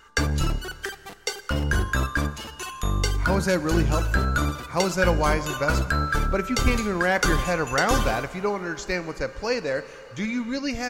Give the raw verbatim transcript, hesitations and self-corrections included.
How is that really helpful? How is that a wise investment? But if you can't even wrap your head around that, if you don't understand what's at play there, do you really have